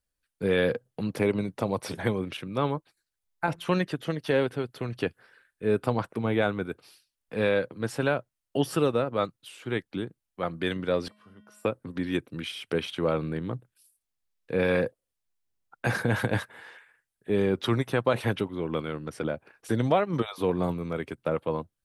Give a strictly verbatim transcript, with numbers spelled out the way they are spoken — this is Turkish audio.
Ee, onun terimini tam hatırlayamadım şimdi ama. Ha, turnike, turnike, evet evet, turnike. Ee, tam aklıma gelmedi. Ee, mesela o sırada ben sürekli, ben benim birazcık boyum kısa, bir yetmiş beş civarındayım ben. Ee, e, turnike yaparken çok zorlanıyorum mesela. Senin var mı böyle zorlandığın hareketler falan?